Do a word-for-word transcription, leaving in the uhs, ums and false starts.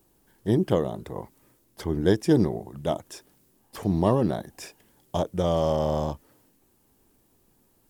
in Toronto to let you know that tomorrow night at the